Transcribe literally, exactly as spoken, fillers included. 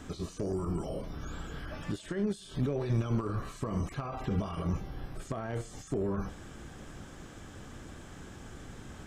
as a forward roll. The strings go in number from top to bottom, five, four,